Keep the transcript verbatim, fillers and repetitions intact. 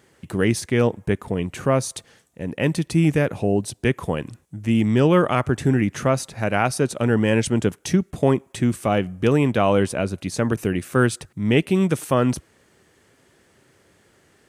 Grayscale Bitcoin Trust, an entity that holds Bitcoin. The Miller Opportunity Trust had assets under management of two point two five billion dollars as of December thirty-first, making the fund's